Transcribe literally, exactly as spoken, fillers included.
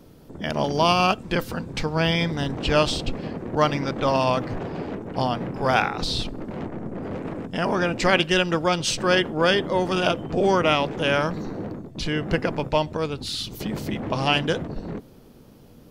and a lot different terrain than just running the dog on grass. And we're going to try to get him to run straight right over that board out there to pick up a bumper that's a few feet behind it.